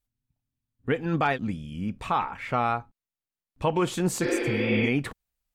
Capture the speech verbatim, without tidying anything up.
Written by Li Pa Sha. Published in sixteen May